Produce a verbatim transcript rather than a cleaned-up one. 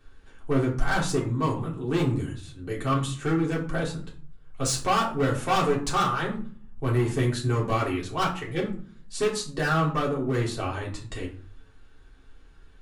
where the passing moment lingers and becomes truly the present, a spot where Father Time, when he thinks nobody is watching him, sits down by the wayside to take